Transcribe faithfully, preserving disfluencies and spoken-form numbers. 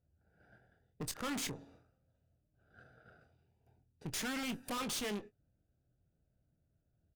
It's crucial. To truly function